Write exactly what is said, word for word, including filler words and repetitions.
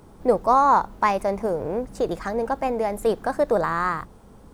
หนูก็ไปจนถึงฉีดอีกครั้งหนึ่งก็เป็นเดือนสิบก็คือตุลา